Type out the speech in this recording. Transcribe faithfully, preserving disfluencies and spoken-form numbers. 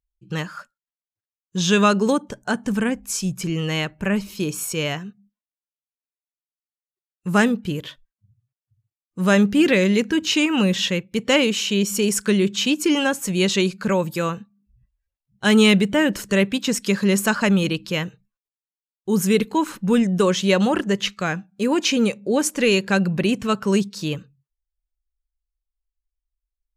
Живоглот – отвратительная профессия. Вампир. Вампиры – летучие мыши, питающиеся исключительно свежей кровью. Они обитают в тропических лесах Америки. У зверьков бульдожья мордочка и очень острые, как бритва, клыки.